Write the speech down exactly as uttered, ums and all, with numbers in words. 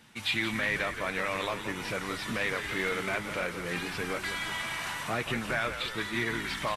Each you made up on your own. A lot of people said it was made up for you at an advertising agency, but I can vouch that you